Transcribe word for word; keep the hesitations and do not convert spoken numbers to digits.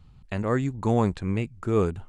And are you going to make good